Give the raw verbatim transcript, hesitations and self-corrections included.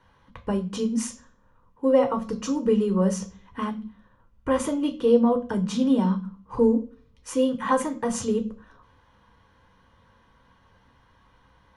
by jinns who were of the true believers, and presently came out a jinniyah who, seeing Hasan asleep,